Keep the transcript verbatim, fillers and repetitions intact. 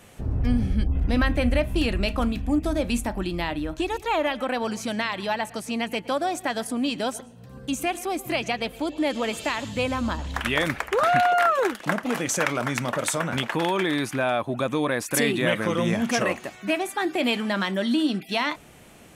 Me mantendré firme con mi punto de vista culinario. Quiero traer algo revolucionario a las cocinas de todo Estados Unidos y ser su estrella de Food Network Star de la mar. Bien. No puede ser la misma persona. Nicole es la jugadora estrella. Sí, mejoró mucho. Correcto. Debes mantener una mano limpia